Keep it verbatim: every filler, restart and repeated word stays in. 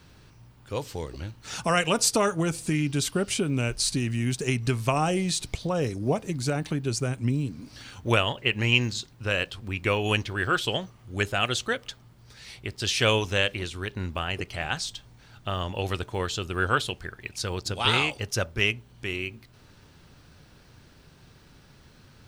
Go for it, man. All right, let's start with the description that Steve used, a devised play. What exactly does that mean? Well, it means that we go into rehearsal without a script. It's a show that is written by the cast um, over the course of the rehearsal period. So it's a wow. big, it's a big, big